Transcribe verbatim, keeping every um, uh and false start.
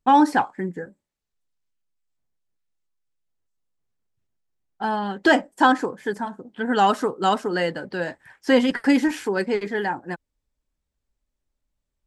猫小甚至，呃，对，仓鼠是仓鼠，就是老鼠老鼠类的，对，所以是可以是鼠，也可以是两两。